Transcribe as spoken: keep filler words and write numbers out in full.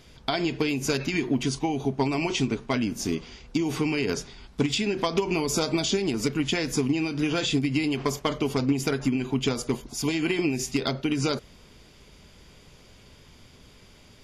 а не по инициативе участковых уполномоченных полиции и У Эф Эм Эс. Причиной подобного соотношения заключается в ненадлежащем ведении паспортов административных участков, своевременности актуализации